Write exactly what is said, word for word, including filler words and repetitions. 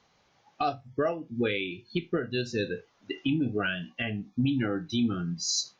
Off-Broadway, he produced "The Immigrant" and "Minor Demons".